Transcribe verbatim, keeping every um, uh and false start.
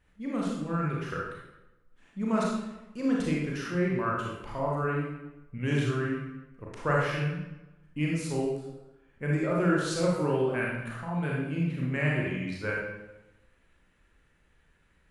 You must learn the trick. You must imitate the trademarks of poverty, misery, oppression, insult, and the other several and common inhumanities that